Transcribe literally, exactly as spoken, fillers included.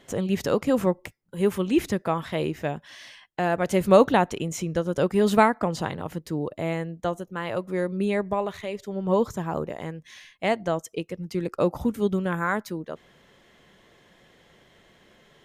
En liefde ook heel veel, heel veel liefde kan geven. Uh, maar het heeft me ook laten inzien dat het ook heel zwaar kan zijn af en toe. En dat het mij ook weer meer ballen geeft om omhoog te houden. En hè, dat ik het natuurlijk ook goed wil doen naar haar toe. Dat